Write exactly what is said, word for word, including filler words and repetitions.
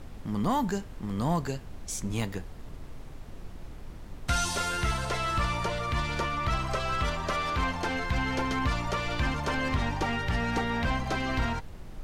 много-много снега.